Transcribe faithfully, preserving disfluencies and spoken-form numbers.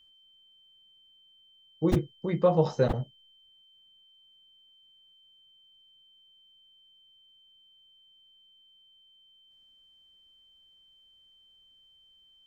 Oui, oui, pas forcément.